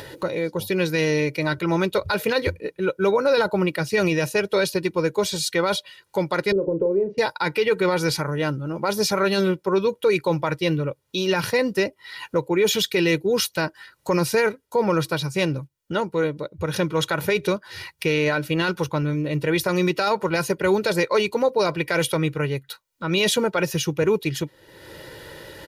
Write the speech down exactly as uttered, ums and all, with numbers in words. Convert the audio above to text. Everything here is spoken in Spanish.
eh, cuestiones de que en aquel momento, al final yo, lo, lo bueno de la comunicación y de hacer todo este tipo de cosas es que vas compartiendo con tu audiencia aquello que vas desarrollando, ¿no? Vas desarrollando el producto y compartiéndolo. Y la gente, lo curioso es que le gusta conocer cómo lo estás haciendo, ¿no? Por, por ejemplo, Óscar Feito, que al final, pues cuando entrevista a un invitado, pues le hace preguntas de, oye, ¿cómo puedo aplicar esto a mi proyecto? A mí eso me parece súper útil. Super...